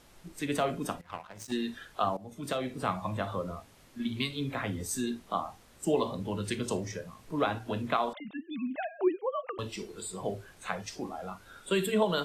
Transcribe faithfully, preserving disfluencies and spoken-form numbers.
这个教育部长也好，还是呃我们副教育部长黄家和呢，里面应该也是啊、呃、做了很多的这个周旋啊，不然文高这么久的时候才出来了。所以最后呢，